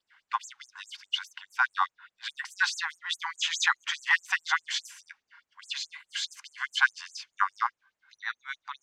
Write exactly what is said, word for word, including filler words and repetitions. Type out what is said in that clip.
To współistnieje z wszystkim za to, że nie chcesz się w myśli, musisz się uczyć więcej, że wszyscy. Musisz ich wszystkich wyprzedzić, prawda? Ja byłem